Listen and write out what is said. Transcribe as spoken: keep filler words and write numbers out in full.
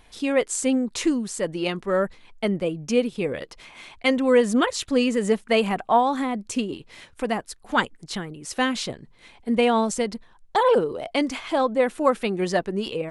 hear it sing too," said the emperor, and they did hear it, and were as much pleased as if they had all had tea, for that's quite the Chinese fashion. And they all said, "Oh," and held their forefingers up in the air.